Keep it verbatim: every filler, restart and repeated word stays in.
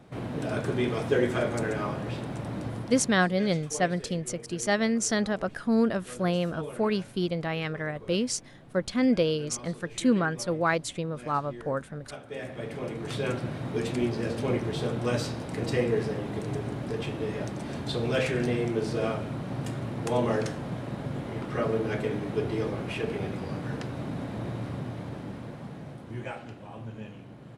Uh, it could be about thirty-five hundred dollars. This mountain in seventeen sixty-seven sent up a cone of flame of forty feet in diameter at base for ten days, and for two months a wide stream of lava poured from its... Cut back by twenty percent, which means it has twenty percent less containers than you can that you did have. So unless your name is uh, Walmart, you're probably not getting a good deal on shipping any longer. You got involved in any